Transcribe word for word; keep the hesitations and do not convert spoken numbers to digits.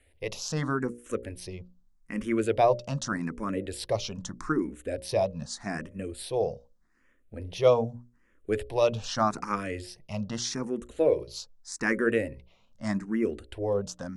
It savored of flippancy, and he was about entering upon a discussion to prove that sadness had no soul, when Joe, with bloodshot eyes and disheveled clothes, staggered in and reeled towards them.